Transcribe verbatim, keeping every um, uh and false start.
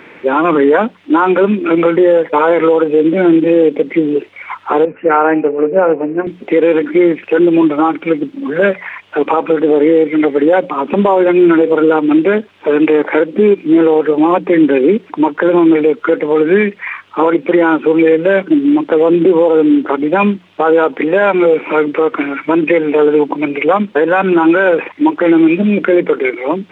ஞானபையா நாங்களும் எங்களுடைய தாயர்களோடு சேர்ந்து வந்து பற்றி அரைச்சி ஆராய்ந்த பொழுது அது கொஞ்சம் பிறருக்கு இரண்டு மூன்று நாட்களுக்கு உள்ள பாப்பட்டு வருகை இருக்கின்றபடியா அசம்பாவிதங்கள் நடைபெறலாம் என்று அதனுடைய கருத்து மேலோட்டமாக தெரிந்தது. மக்களும் எங்களுடைய கேட்ட பொழுது அவர் இப்படியான சூழ்நிலையில மக்கள் வந்து போறதன் கடிதம் பாதுகாப்பில்லை, அங்க வன்செயல் அல்லது ஊக்கம் என்றெல்லாம் அதெல்லாம் நாங்கள் மக்களிடம் வந்து கேள்விப்பட்டிருக்கிறோம்.